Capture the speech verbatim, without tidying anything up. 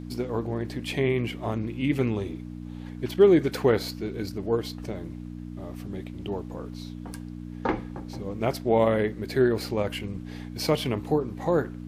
that are going to change unevenly. It's really the twist that is the worst thing uh, for making door parts. So, and that's why material selection is such an important part